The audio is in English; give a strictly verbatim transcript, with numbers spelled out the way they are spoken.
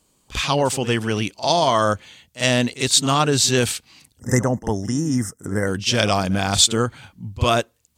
powerful they really are. And it's not as if they don't believe their Jedi master, but